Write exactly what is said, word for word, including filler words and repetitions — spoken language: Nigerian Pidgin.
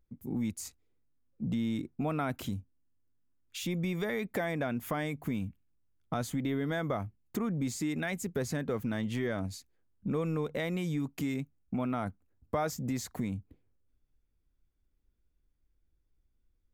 with the monarchy. She be very kind and fine queen. As we dey remember, truth be say ninety percent of Nigerians no know any U K monarch pass dis queen.